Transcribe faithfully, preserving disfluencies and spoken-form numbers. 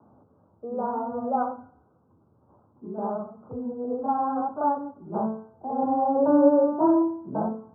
La la, la, ti, la, pa, la, elle, la, la.